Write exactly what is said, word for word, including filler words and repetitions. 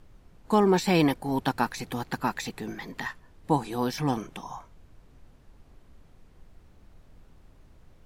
kolmas heinäkuuta kaksituhattakaksikymmentä. Pohjois-Lontoo.